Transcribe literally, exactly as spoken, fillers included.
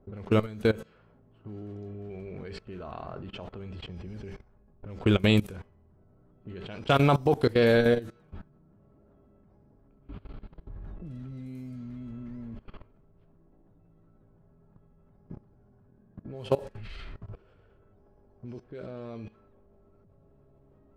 tranquillamente su eschi da diciotto venti centimetri, tranquillamente. C'ha una bocca che non so, bocca